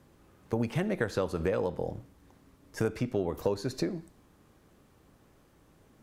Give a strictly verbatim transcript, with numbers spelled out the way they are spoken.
But we can make ourselves available to the people we're closest to,